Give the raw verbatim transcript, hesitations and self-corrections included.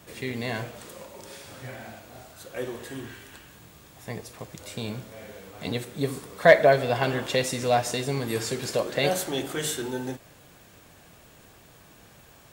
Few now. It's eight or ten. I think it's probably ten. And you've you've cracked over the hundred chassis last season with your Superstock tank. Ask me a question and then.